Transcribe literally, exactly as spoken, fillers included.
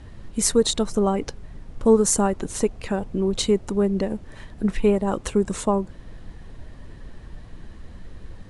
He switched off the light, pulled aside the thick curtain which hid the window, and peered out through the fog.